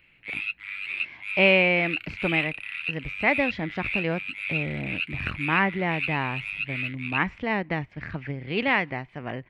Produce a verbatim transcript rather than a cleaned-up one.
זאת אומרת, זה בסדר שהמשכת להיות נחמד להדס ומנומס להדס וחברי להדס, אבל